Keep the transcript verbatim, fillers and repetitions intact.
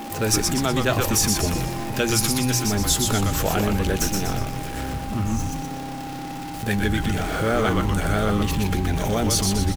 Das heißt, es immer wieder auf diesen Punkt. Das ist zumindest mein Zugang, vor allem in den letzten Jahren. Mhm. Wenn wir wirklich hören und hören, nicht nur wegen den Ohren, sondern